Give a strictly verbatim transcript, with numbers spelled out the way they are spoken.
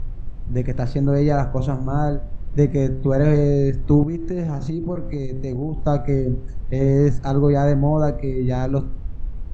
de que está haciendo ella las cosas mal, de que tú eres, tú vistes así porque te gusta, que es algo ya de moda, que ya los